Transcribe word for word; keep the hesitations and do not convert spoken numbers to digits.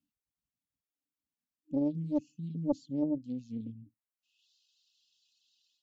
Трейлер фильма с Вин Дизелем.